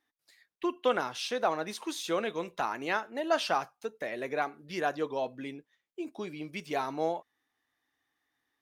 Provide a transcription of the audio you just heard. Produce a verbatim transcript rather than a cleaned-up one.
Tutto nasce da una discussione con Tania nella chat Telegram di Radio Goblin, in cui vi invitiamo